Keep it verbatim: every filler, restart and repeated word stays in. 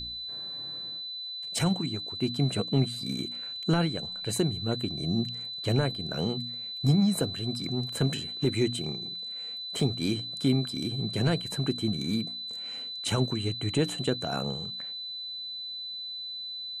장구리의 구대 김정은이 라리양 레서 미마게닌 야나기낭 닌니점 링기 참지 레뷰징 팅디 김기 야나기 참지티니 장구리의 뒤제 천자당